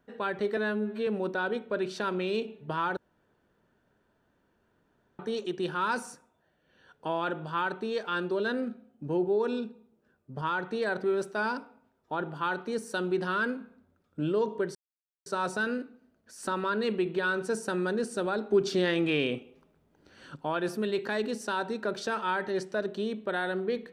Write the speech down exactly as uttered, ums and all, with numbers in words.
पाठ्यक्रम के मुताबिक परीक्षा में भारतीय इतिहास और भारतीय आंदोलन, भूगोल, भारतीय अर्थव्यवस्था और भारतीय संविधान, लोक प्रशासन, सामान्य विज्ञान से संबंधित सवाल पूछे जाएंगे। और इसमें लिखा है कि सातवीं कक्षा आठ स्तर की प्रारंभिक